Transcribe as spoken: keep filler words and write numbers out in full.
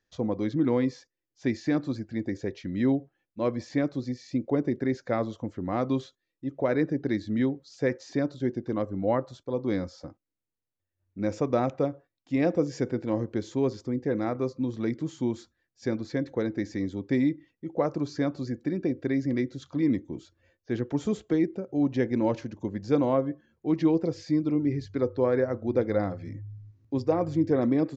soma dois milhões, seiscentos e trinta e sete mil, novecentos e cinquenta e três casos confirmados e quarenta e três mil, setecentos e oitenta e nove mortos pela doença. Nessa data, quinhentas e setenta e nove pessoas estão internadas nos leitos SUS, sendo cento e quarenta e seis em U T I e quatrocentos e trinta e três em leitos clínicos, seja por suspeita ou diagnóstico de covid dezenove ou de outra síndrome respiratória aguda grave. Os dados de internamentos